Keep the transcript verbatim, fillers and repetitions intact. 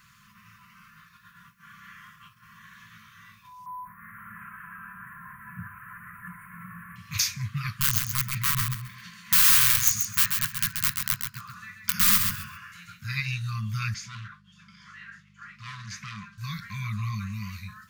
There you go, Dutch. Oh, no, no.